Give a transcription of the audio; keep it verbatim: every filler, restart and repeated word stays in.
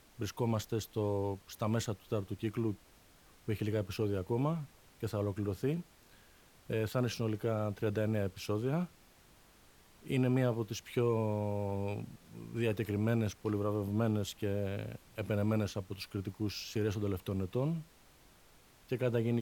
Βρισκόμαστε στο, στα μέσα του τέταρτου κύκλου που έχει λίγα επεισόδια ακόμα και θα ολοκληρωθεί. Ε, θα είναι συνολικά τριάντα εννέα επεισόδια. Είναι μία από τις πιο διακεκριμένες, πολυβραβευμένες και επενεμένες από τους κριτικούς σειρές των τελευταίων ετών και κατά γενική